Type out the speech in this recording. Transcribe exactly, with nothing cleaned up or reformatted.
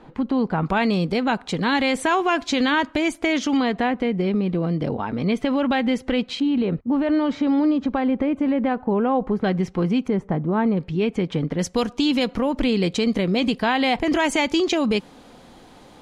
începutul campaniei de vaccinare s-au vaccinat peste jumătate de milion de oameni. Este vorba despre Chile. Guvernul și municipalitățile de acolo au pus la dispoziție stadioane, piețe, centre sportive, propriile centre medicale pentru a se atinge obiectivele